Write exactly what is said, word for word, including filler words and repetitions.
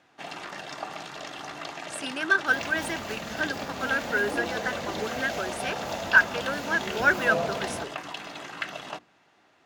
Cinema হলবোৰে যে বৃদ্ধ লোকসকলৰ প্ৰয়োজনীয়তাক অৱহেলা কৰিছে তাকে লৈ মই বৰ বিৰক্ত হৈছোঁ।